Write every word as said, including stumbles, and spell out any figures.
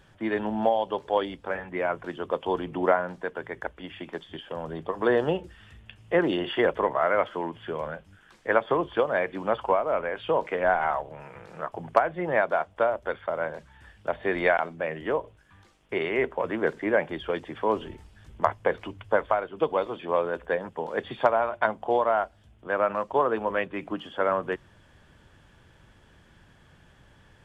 in un modo, poi prendi altri giocatori durante perché capisci che ci sono dei problemi e riesci a trovare la soluzione. E la soluzione è di una squadra adesso che ha un, una compagine adatta per fare la Serie A al meglio e può divertire anche i suoi tifosi, ma per, tut, per fare tutto questo ci vuole del tempo e ci sarà ancora, verranno ancora dei momenti in cui ci saranno dei